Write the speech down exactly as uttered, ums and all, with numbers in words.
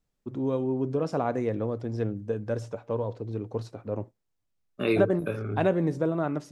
وت- و- والدراسه العاديه اللي هو تنزل الد- الدرس تحضره او تنزل الكورس تحضره. انا ايوه بن... فاهم. انا بالنسبه لي انا عن نفسي